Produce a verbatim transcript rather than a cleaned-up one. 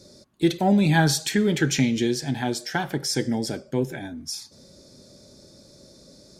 It only has two interchanges and has traffic signals at both ends.